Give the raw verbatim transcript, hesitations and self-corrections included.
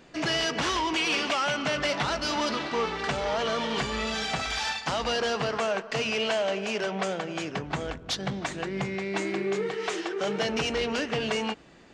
பூமியில் வாழ்ந்ததே அது ஒரு பொற்காலம். அவரவர் வாழ்க்கையில் ஆயிரம் ஆயிரம் மாற்றங்கள், அந்த நினைவுகள்